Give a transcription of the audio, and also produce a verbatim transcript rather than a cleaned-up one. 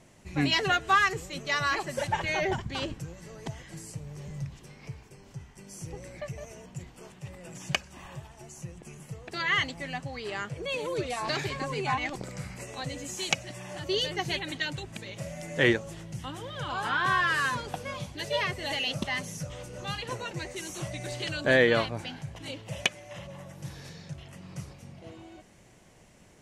Niin sulla on vanssit jalassa, se tyyppi. Tuo ääni kyllä huijaa. Niin huijaa. Tosi tosi huijaa. Paljon. Oh, niin siis siitä, siitä se... mitään tuppia? Ei oo. Aa. No sehän se selittäis. Mä olin ihan varma, että siinä on tuppi, kun siinä on tuppi. Ei oo. Niin.